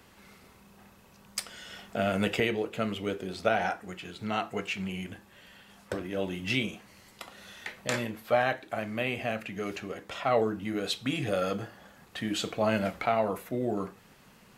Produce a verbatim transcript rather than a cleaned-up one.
Uh, and the cable it comes with is that, which is not what you need for the L D G. And in fact, I may have to go to a powered U S B hub to supply enough power for